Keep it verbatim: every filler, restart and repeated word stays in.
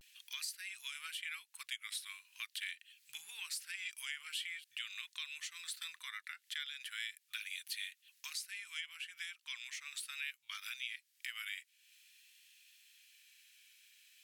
অস্থায়ী অভিবাসীরাও ক্ষতিগ্রস্ত হচ্ছে। বহু অস্থায়ী অভিবাসীর জন্য কর্মসংস্থান করাটা চ্যালেঞ্জ হয়ে দাঁড়িয়েছে। অস্থায়ী অভিবাসীদের কর্মসংস্থানে বাধা নিয়ে এবারে